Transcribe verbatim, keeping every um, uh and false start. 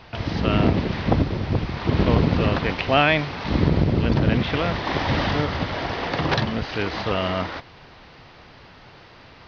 That's uh, both uh, the incline, Lynn Peninsula, and this is uh,